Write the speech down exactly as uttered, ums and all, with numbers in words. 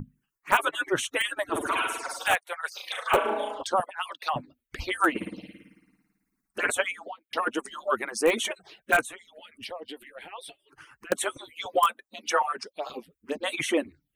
Have an understanding of cause and effect and are thinking about a long-term outcome, period. That's who you want in charge of your organization. That's who you want in charge of your household. That's who you want in charge of the nation.